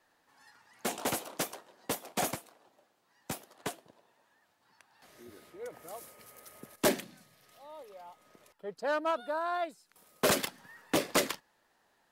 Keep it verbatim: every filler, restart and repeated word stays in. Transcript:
Shoot him, Phelps. Oh, yeah. Okay, tear him up, guys.